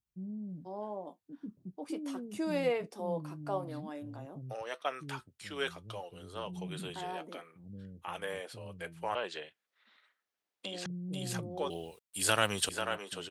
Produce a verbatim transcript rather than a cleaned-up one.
음. 어. 혹시 다큐에 더 가까운 영화인가요? 어 약간 다큐에 가까우면서 거기서 이제 아 네. 약간 안에서 내포하는 이제 이 사 이 오. 사건 이 사람이 저 이 사람이 저지